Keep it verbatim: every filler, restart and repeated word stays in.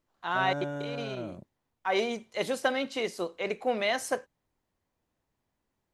Aí, Ah, aí é justamente isso. Ele começa